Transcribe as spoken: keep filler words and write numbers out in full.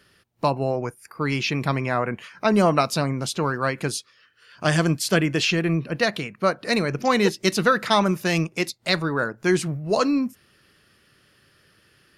bubble with Creation coming out. And I know I'm not selling the story right because I haven't studied this shit in a decade. But anyway, the point is, it's a very common thing. It's everywhere. There's one